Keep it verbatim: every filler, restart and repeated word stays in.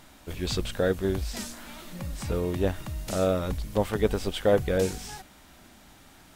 with your subscribers. So yeah, uh, don't forget to subscribe, guys.